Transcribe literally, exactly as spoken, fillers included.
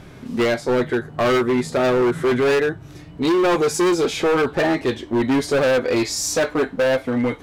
gas electric R V style refrigerator. And even though this is a shorter package, we do still have a separate bathroom with